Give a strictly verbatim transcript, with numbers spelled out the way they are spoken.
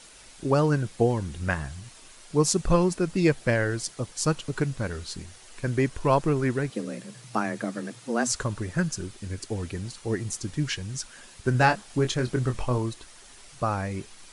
well-informed man will suppose that the affairs of such a confederacy can be properly regulated by a government less comprehensive in its organs or institutions than that which has been proposed by